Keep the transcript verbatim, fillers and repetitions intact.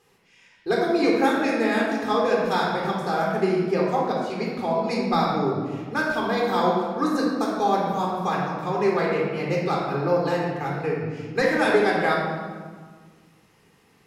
แล้วก็มีอยู่ครั้งหนึ่งนะที่เขาเดินทางไปทำสารคดีเกี่ยวข้องกับชีวิตของลิงบาบูนนั่นทำให้เขารู้สึกตะกอนความฝันของเขาในวัยเด็กเนี่ยได้กลับมาโลดแล่นอีกครั้งหนึ่งในขณะเดียวกันครับ